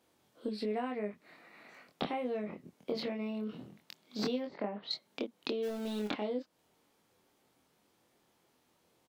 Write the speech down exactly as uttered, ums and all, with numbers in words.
who's your daughter? Tiger is her name. Zeus asks, do, do you mean Tiger?